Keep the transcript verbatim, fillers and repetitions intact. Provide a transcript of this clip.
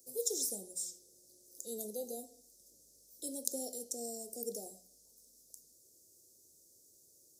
Хочешь замуж? Иногда да. Иногда это когда?